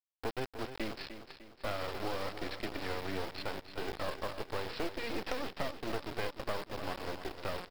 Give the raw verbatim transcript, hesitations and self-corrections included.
But this deep uh, work is giving you a real sense of, of the place. So can you tell us perhaps a little bit about the monolith itself?